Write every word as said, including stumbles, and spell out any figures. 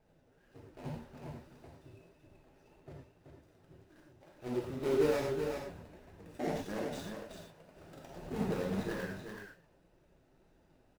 And if we go down, go down four steps,